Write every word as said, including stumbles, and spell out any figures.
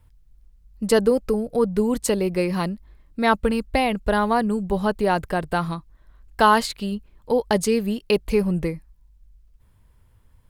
ਜਦੋਂ ਤੋਂ ਉਹ ਦੂਰ ਚੱਲੇ ਗਏ ਹਨ, ਮੈਂ ਆਪਣੇ ਭੈਣ ਭਰਾਵਾਂ ਨੂੰ ਬਹੁਤ ਯਾਦ ਕਰਦਾ ਹਾਂ। ਕਾਸ਼ ਕੀ ਉਹ ਅਜੇ ਵੀ ਇੱਥੇ ਹੁੰਦੇ।